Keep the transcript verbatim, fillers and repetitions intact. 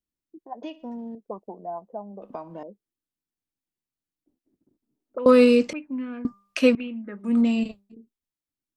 Bạn thích cầu thủ nào trong đội bóng đấy? Tôi thích uh, Kevin De Bruyne.